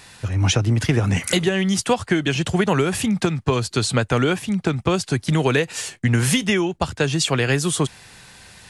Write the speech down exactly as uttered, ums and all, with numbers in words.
Mon cher Dimitri Vernet. Eh bien, une histoire que bien, j'ai trouvée dans le Huffington Post ce matin. Le Huffington Post qui nous relaie une vidéo partagée sur les réseaux sociaux.